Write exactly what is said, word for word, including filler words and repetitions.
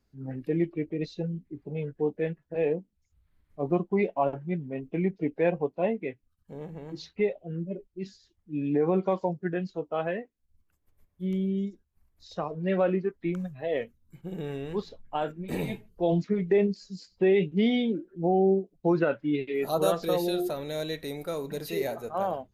Mentally preparation इतनी important है। अगर कोई आदमी मेंटली प्रिपेयर होता है कि हम्म हम्म उसके अंदर इस लेवल का कॉन्फिडेंस होता है कि सामने वाली जो टीम है हम्म। उस आदमी के कॉन्फिडेंस से ही वो हो जाती है, आधा थोड़ा सा वो प्रेशर सामने वाली टीम का उधर से पीछे। ही आ जाता है। हाँ,